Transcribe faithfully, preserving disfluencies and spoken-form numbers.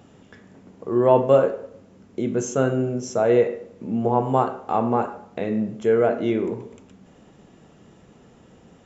Robert Ibbetson Syed Mohamed Ahmed and Gerard Ee